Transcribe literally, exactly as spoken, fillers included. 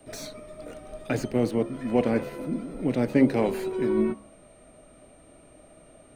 I suppose what what I what I think of in